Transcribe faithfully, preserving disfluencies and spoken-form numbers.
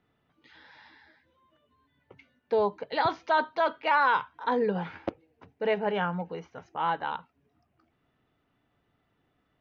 Tocca, lo sto tocca. Allora, prepariamo questa spada.